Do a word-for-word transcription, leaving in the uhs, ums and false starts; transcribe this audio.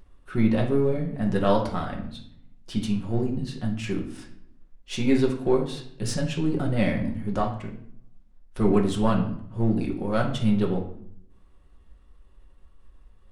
created everywhere and at all times, teaching holiness and truth. She is, of course, essentially unerring in her doctrine, for what is one, holy or unchangeable,